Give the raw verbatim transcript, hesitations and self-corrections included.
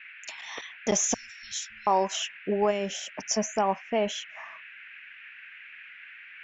The selfish Welsh wish to sell fish.